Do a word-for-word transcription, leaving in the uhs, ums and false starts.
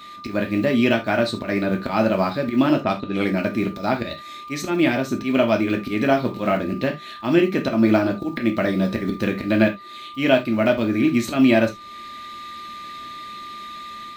வருகின்ற ஈராக் அரசு படையினருக்கு ஆதரவாக விமான தாக்குதல்களை நடத்தியிருப்பதாக இஸ்லாமிய அரசு தீவிரவாதிகளுக்கு எதிராக போராடுகின்ற அமெரிக்க தலைமையிலான கூட்டணி படையினர் தெரிவித்திருக்கின்றனர். ஈராக்கின் வடபகுதியில் இஸ்லாமிய அரசு